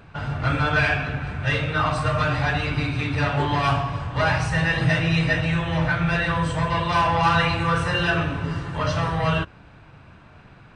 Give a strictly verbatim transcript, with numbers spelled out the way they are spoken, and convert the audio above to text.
أما بعد فإن أصدق الحديث كتاب الله وأحسن الهدي هدي محمد صلى الله عليه وسلم وشر